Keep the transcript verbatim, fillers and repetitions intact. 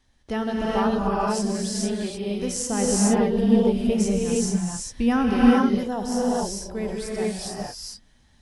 Down at the bottom are the swords naked. This side, the middle beam, they facing us. Beyond it, beyond with us, greater steps.